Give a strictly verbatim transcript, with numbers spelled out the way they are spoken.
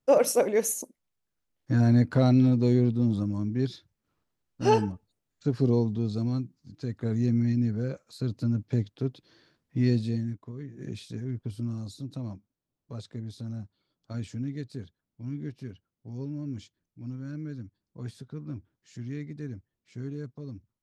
Doğru söylüyorsun. Yani karnını doyurduğun zaman bir, tamam mı? Sıfır olduğu zaman tekrar yemeğini ve sırtını pek tut. Yiyeceğini koy. işte uykusunu alsın, tamam. Başka bir sana, hay şunu getir. Bunu götür. Bu olmamış. Bunu beğenmedim. Hoş sıkıldım. Şuraya gidelim. Şöyle yapalım.